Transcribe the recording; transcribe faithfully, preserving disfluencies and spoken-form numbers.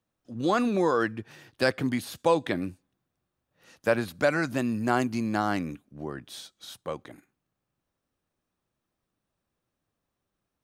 one word that can be spoken that is better than ninety-nine words spoken.